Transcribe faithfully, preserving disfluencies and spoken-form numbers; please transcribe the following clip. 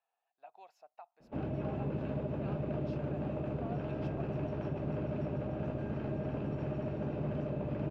La corsa a tappe spagnola